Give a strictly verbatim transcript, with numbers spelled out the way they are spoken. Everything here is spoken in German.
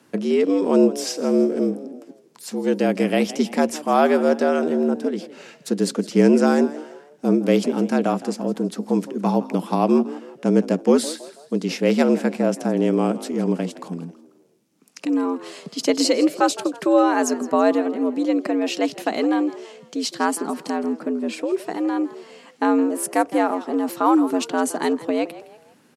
geben und ähm, im Zuge der Gerechtigkeitsfrage wird ja dann eben natürlich zu diskutieren sein, ähm, welchen Anteil darf das Auto in Zukunft überhaupt noch haben, damit der Bus und die schwächeren Verkehrsteilnehmer zu ihrem Recht kommen. Genau. Die städtische Infrastruktur, also Gebäude und Immobilien, können wir schlecht verändern. Die Straßenaufteilung können wir schon verändern. Ähm, es gab ja auch in der Fraunhofer Straße ein Projekt,